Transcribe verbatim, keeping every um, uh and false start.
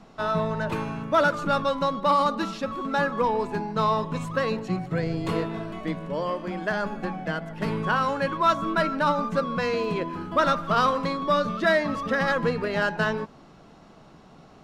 Well, I travelled on board the ship Melrose in August eighty-three. Before we landed at Cape Town, it was made known to me. Well, I found he was James Carey. We had